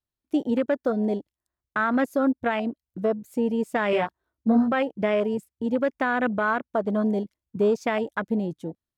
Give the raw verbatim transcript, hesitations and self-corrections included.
ഇരുപത്തൊന്നിൽ Amazon prime web സീരീസായ Mumbai diaries ഇരുപത്താറ് bar പതിനൊന്നിൽ ദേശായി അഭിനയിച്ചു.